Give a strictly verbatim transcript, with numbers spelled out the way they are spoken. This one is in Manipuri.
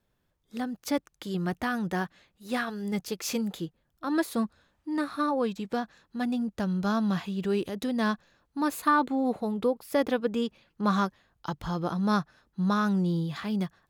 ꯂꯝꯆꯠꯀꯤ ꯃꯇꯥꯡꯗ ꯌꯥꯝꯅ ꯆꯦꯛꯁꯤꯟꯈꯤ ꯑꯃꯁꯨꯡ ꯅꯍꯥ ꯑꯣꯏꯔꯤꯕ ꯃꯅꯤꯡꯇꯝꯕ ꯃꯍꯩꯔꯣꯏ ꯑꯗꯨꯅ ꯃꯁꯥꯕꯨ ꯍꯣꯡꯗꯣꯛꯆꯗ꯭ꯔꯕꯗꯤ ꯃꯍꯥꯛ ꯑꯐꯕ ꯑꯃ ꯃꯥꯡꯅꯤ ꯍꯥꯏꯅ